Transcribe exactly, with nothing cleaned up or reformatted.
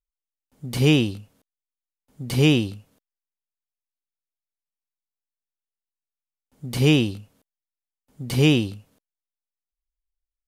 धी धी धी धी